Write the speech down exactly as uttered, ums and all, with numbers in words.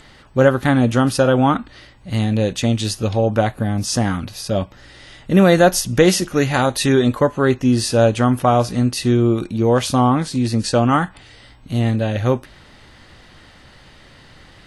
whatever kind of drum set I want, and it changes the whole background sound. So anyway, that's basically how to incorporate these uh, drum files into your songs using Sonar, and I hope